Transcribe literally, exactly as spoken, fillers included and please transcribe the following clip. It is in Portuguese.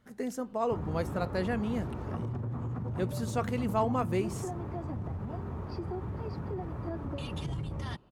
que tem em São Paulo, uma estratégia minha. Eu preciso só que ele vá uma vez.